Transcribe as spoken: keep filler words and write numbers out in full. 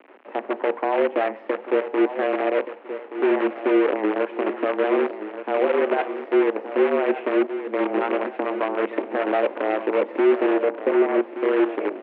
technical college access with paramedic C M C and nursing programs. Uh, what you're about to see is a simulation being run with some of our recent paramedic graduates using the P M three G.